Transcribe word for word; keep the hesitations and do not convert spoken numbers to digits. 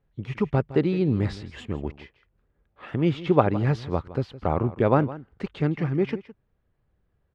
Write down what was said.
یہ چھُ بدترین میس یُس مےٚ وُچھ۔ ہمیشہٕ چھِ واریاہس وقتس پرارُن پیوان تہٕ کھٮ۪ن چھُ ہمیشہٕ